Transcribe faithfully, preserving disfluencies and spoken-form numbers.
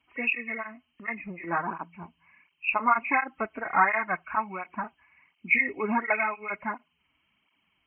कैसे जलाएं? मैं झुंझला रहा था। समाचार पत्र आया रखा हुआ था, जी उधर लगा हुआ था।